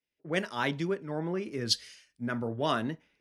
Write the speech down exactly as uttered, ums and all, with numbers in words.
when I do it normally is, number one,